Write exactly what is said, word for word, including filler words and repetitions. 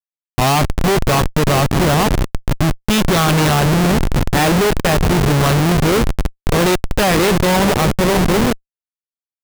आपको डॉक्टर राशिया दित्ती जाने वाली एलोपैथी दवाइयों के बड़े भैड़े गौण असर होंगे।